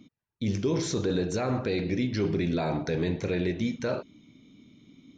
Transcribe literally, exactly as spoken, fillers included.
Il dorso delle zampe è grigio brillante mentre le dita